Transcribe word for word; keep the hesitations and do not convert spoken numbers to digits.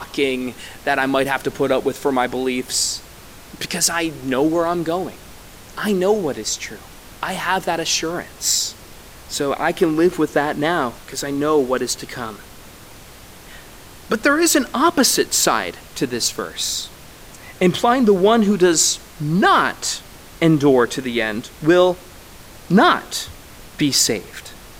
blocking that I might have to put up with for my beliefs, because I know where I'm going. I know what is true. I have that assurance. So I can live with that now because I know what is to come. But there is an opposite side to this verse, implying the one who does not endure to the end will not be saved.